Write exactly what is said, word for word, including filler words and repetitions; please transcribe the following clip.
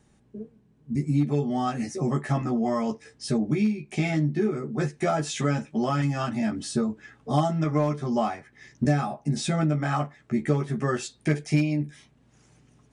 the evil one, has overcome the world. So we can do it with God's strength, relying on him. So on the road to life. Now, in the Sermon on the Mount, we go to verse fifteen.